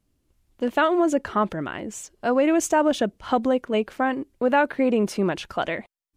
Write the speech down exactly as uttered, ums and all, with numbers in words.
The fountain was a compromise, a way to establish a public lakefront without creating too much clutter.